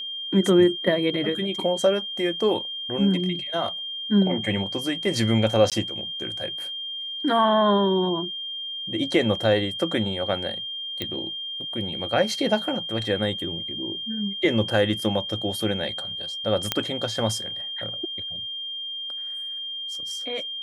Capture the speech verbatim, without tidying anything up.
認めてあげれる逆にっていう。コンサルっていうと、論理的な根拠に基づいて自分が正しいと思ってるタイプ。ああ。で、意見の対立、特にわかんないけど、特に、まあ、外資系だからってわけじゃないけどもけど、うん、意見の対立を全く恐れない感じです。だからずっと喧嘩してますよね。だから基本そうそう。え